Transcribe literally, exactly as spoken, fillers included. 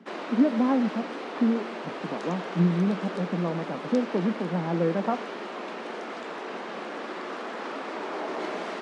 เรียกได้นะครับคือจะบอกว่ามีนี้นะครับเราจำลองมาจากประเทศสวิตเซอร์แลนด์เลยนะครับ